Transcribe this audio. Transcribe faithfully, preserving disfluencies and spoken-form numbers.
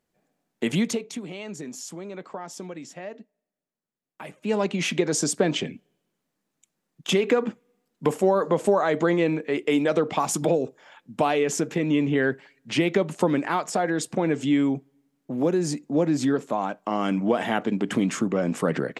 If you take two hands and swing it across somebody's head, I feel like you should get a suspension. Jacob, before before I bring in a, another possible bias opinion here, Jacob, from an outsider's point of view, what is what is your thought on what happened between Trouba and Frederick?